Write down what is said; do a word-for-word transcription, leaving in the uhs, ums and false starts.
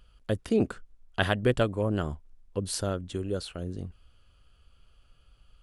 I think I had better go now, observed Julius, rising.